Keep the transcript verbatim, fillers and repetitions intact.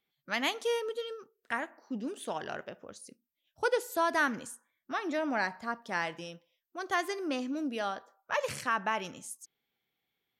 و نه اینکه میدونیم قرار کدوم سوالا رو بپرسیم. خود سادم نیست. ما اینجا رو مرتب کردیم، منتظر مهمون بیاد، ولی خبری نیست.